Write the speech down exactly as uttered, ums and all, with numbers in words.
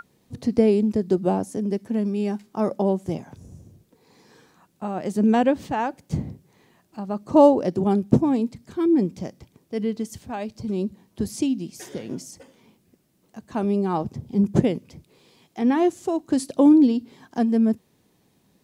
today in the Donbass and the Crimea are all there. Uh, as a matter of fact, Avakov at one point commented that it is frightening to see these things uh, coming out in print. And I focused only on the